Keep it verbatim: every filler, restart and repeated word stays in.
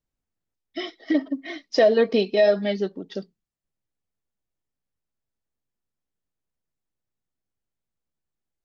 चलो ठीक है, अब मेरे से पूछो।